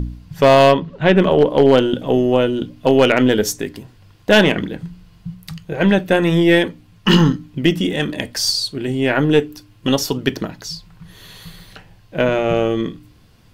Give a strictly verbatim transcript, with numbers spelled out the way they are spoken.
فهيدا اول اول اول عمله للستيكينج. ثاني عمله، العمله الثانيه هي بي تي ام اكس، واللي هي عمله منصه بيتماكس.